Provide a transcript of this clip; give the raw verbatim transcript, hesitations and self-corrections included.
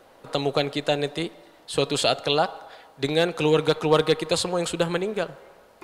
temukan kita nanti suatu saat kelak dengan keluarga-keluarga kita semua yang sudah meninggal.